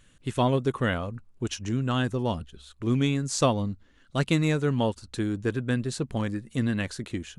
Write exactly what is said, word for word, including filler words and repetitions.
He followed the crowd, which drew nigh the lodges, gloomy and sullen, like any other multitude that had been disappointed in an execution.